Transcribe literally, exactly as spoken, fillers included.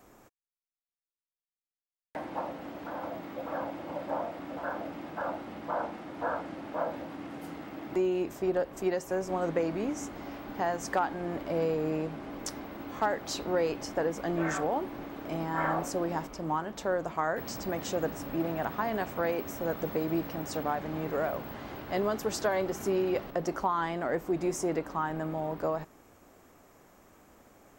The fetuses, one of the babies, has gotten a heart rate that is unusual, and so we have to monitor the heart to make sure that it's beating at a high enough rate so that the baby can survive in utero. And once we're starting to see a decline, or if we do see a decline, then we'll go ahead